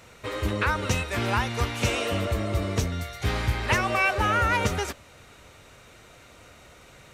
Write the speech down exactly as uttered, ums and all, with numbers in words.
I'm living like a king. Now my life is